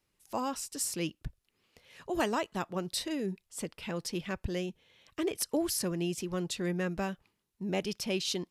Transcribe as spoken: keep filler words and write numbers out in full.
fast asleep. "Oh, I like that one too," said Keltie happily. "And it's also an easy one to remember. Meditation